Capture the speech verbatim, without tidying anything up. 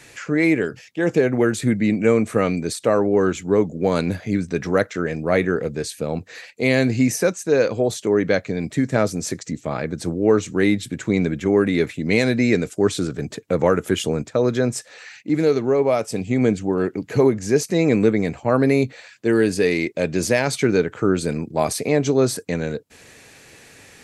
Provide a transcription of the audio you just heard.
creator. Gareth Edwards, who'd be known from the Star Wars Rogue One. He was the director and writer of this film. And he sets the whole story back in two thousand sixty-five. It's a war's raged between the majority of humanity and the forces of, of artificial intelligence. Even though the robots and humans were coexisting and living in harmony, there is a, a disaster that occurs in Los Angeles and a